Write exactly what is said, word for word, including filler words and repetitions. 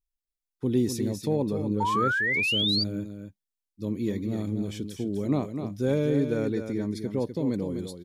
på leasingavtal då, etthundratjugoett och sen eh, de egna etthundratjugotvåorna. Och det är ju det lite grann vi ska prata om idag just.